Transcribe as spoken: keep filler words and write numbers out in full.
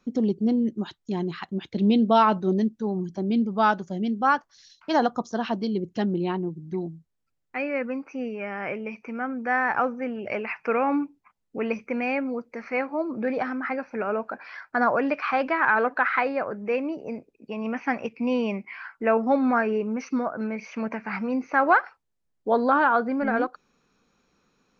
انتوا الاتنين محت... يعني ح- محترمين بعض، وان انتوا مهتمين ببعض وفاهمين بعض، هي العلاقة بصراحة دي اللي بتكمل يعني وبتدوم. ايوه يا بنتي، آه، الاهتمام ده قصدي ال- الاحترام والاهتمام والتفاهم دول اهم حاجه في العلاقه. انا هقول لك حاجه، علاقه حيه قدامي، إن- يعني مثلا اتنين لو هما ي- مش م... مش متفاهمين سوا، والله العظيم مم. العلاقه